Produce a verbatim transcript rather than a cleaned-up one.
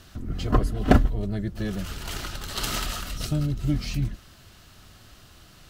Сейчас посмотрим в Навителе. Сами ключи.